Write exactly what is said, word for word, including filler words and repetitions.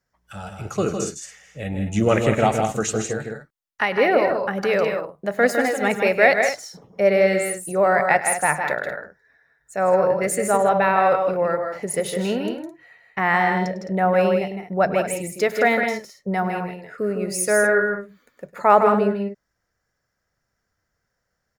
uh, includes. And do you want to kick it off with the first one here? I do. I do. I do. The first one is my favorite. It is your X factor. So this is all about your positioning and knowing what makes you different, knowing who you serve, the problem you